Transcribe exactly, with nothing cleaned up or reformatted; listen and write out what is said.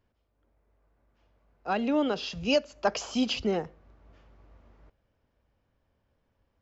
алена швец токсичная